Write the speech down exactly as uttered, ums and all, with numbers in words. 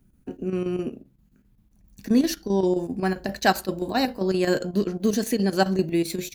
книжку, в мене так часто буває, коли я дуже сильно заглиблююсь у